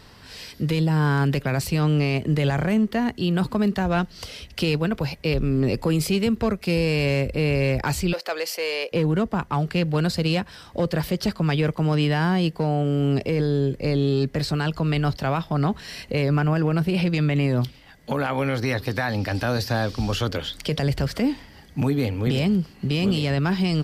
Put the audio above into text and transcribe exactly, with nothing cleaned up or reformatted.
de la declaración eh, de la renta, y nos comentaba que bueno pues eh, coinciden porque eh, así lo establece Europa, aunque bueno sería otras fechas con mayor comodidad y con el, el personal con menos trabajo, ¿no? Eh, Manuel, buenos días y bienvenido. Hola, buenos días, ¿qué tal? Encantado de estar con vosotros. ¿Qué tal está usted? Muy bien, muy bien. Bien, bien, y bien. Además en